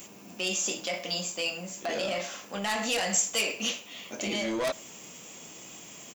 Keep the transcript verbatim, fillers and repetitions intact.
basic Japanese things, but yeah. they have unagi on stick. I think if you want